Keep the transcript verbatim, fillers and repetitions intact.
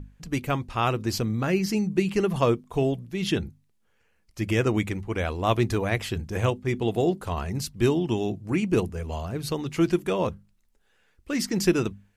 to become part of this amazing beacon of hope called Vision. Together we can put our love into action to help people of all kinds build or rebuild their lives on the truth of God. Please consider the